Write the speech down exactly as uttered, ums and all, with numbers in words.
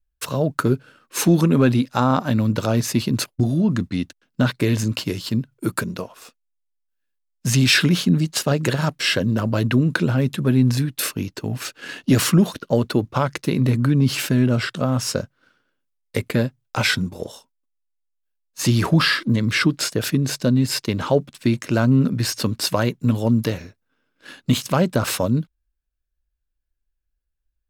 Frauke fuhren über die A einunddreißig ins Ruhrgebiet nach Gelsenkirchen-Ückendorf. Sie schlichen wie zwei Grabschänder bei Dunkelheit über den Südfriedhof. Ihr Fluchtauto parkte in der Günichfelder Straße, Ecke Aschenbruch. Sie huschten im Schutz der Finsternis den Hauptweg lang bis zum zweiten Rondell. Nicht weit davon